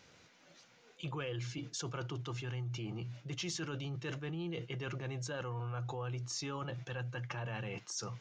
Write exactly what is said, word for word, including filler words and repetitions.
I Guelfi, soprattutto fiorentini, decisero di intervenire ed organizzarono una coalizione per attaccare Arezzo.